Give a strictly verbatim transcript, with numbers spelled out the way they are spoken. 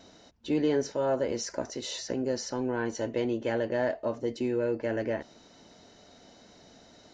Julian's father is Scottish singer-songwriter Benny Gallagher of the duo Gallagher.